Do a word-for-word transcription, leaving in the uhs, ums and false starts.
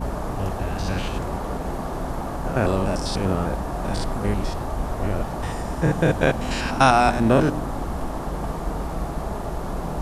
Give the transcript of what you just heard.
I love that shit on it. That's great. Yeah. uh, another